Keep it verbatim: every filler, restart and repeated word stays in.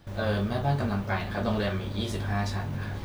เออแม่บ้านกำลังไปนะครับโรงแรมมียี่สิบห้าชั้นนะครับ